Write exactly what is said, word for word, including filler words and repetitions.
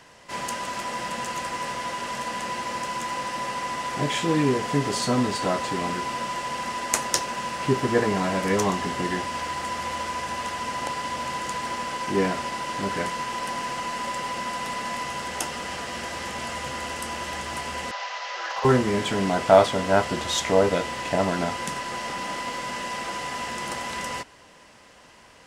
Actually, I think the sun is dot two hundred. I keep forgetting how I have Alon configured. Yeah, okay. Recording me entering my password, I'm going to have to destroy that camera now.